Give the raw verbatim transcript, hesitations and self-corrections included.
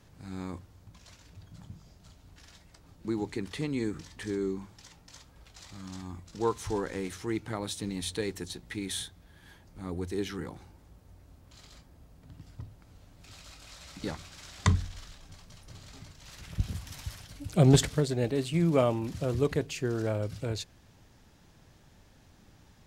Uh, we will continue to uh, work for a free Palestinian state that's at peace uh, with Israel. Yeah. Uh, Mister President, as you um, uh, look at your uh, uh